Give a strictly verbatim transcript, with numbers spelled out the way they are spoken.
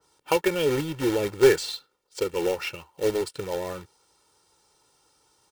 "How can I leave you like this?" said Alyosha, almost in alarm.